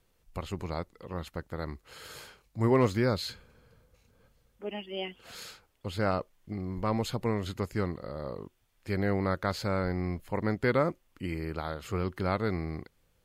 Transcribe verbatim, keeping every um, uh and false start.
per suposat, respectarem. Muy buenos días. Buenos días. O sea, vamos a poner una situación. Uh, tiene una casa en Formentera y la suele alquilar en,